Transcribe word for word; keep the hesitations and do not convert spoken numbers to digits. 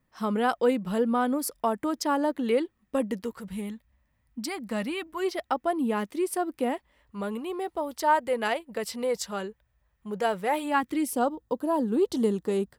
हमरा ओहि भलमानुस ऑटो चालक लेल बड्ड दुख भेल जे गरीब बूझि अपन यात्रीसभकेँ मङ्गनीमे पहुँचा देनाय गछने छल मुदा वैह यात्रीसभ ओकरा लूटि लेलकैक।